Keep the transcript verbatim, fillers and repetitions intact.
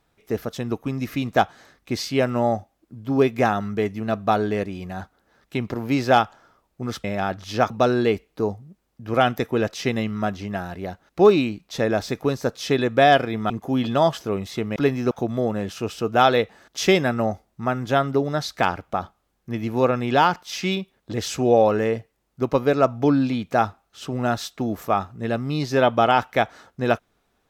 facendo quindi finta che siano due gambe di una ballerina che improvvisa uno a già balletto durante quella cena immaginaria. Poi c'è la sequenza celeberrima in cui il nostro, insieme al splendido Comone e il suo sodale, cenano mangiando una scarpa, ne divorano i lacci, le suole, dopo averla bollita su una stufa nella misera baracca nella